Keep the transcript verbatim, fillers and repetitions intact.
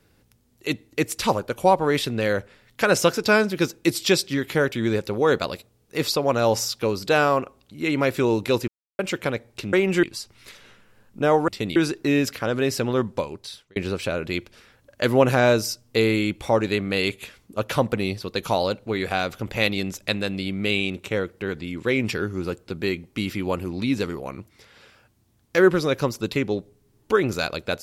it it's tough. Like the cooperation there kind of sucks at times because it's just your character you really have to worry about. Like if someone else goes down, yeah, you might feel a little guilty. Adventure kind of can Rangers. Now Rangers is kind of in a similar boat. Rangers of Shadowdeep. Everyone has a party they make, a company is what they call it, where you have companions and then the main character, the ranger, who's like the big beefy one who leads everyone. Every person that comes to the table brings that. Like that's